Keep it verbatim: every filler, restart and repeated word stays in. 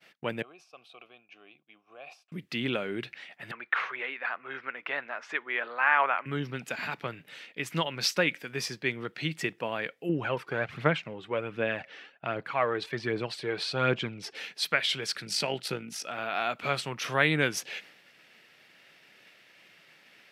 When there is some sort of injury, we rest, we deload, and then we create that movement again. That's it. We allow that movement to happen. It's not a mistake that this is being repeated by all healthcare professionals, whether they're uh, chiros, physios, osteosurgeons, specialists, consultants, uh, personal trainers.